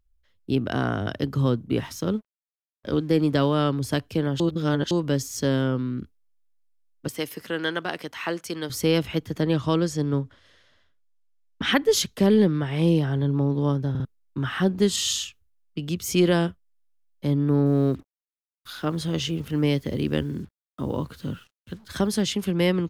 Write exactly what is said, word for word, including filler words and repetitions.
يبقى إجهاض بيحصل، واداني دوا مسكن عشان اتغنى بس آم، بس هي الفكرة ان انا بقى كانت حالتي النفسية في حتة تانية خالص، انه محدش اتكلم معايا عن الموضوع ده، محدش بيجيب سيرة انه خمسة وعشرين في المية تقريبا او اكتر، كانت خمسة وعشرين في المية من